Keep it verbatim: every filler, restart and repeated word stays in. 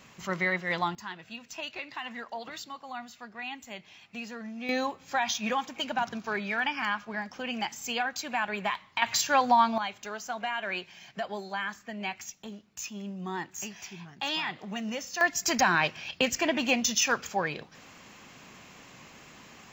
for a very, very long time. If you've taken kind of your older smoke alarms for granted, these are new, fresh. You don't have to think about them for a year and a half. We're including that C R two battery, that extra long life Duracell battery that will last the next eighteen months. eighteen months. And wow. when this starts to die, it's going to begin to chirp for you.